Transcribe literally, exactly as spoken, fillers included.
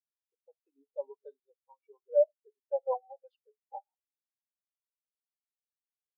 que facilita a localização geográfica de cada uma das performances.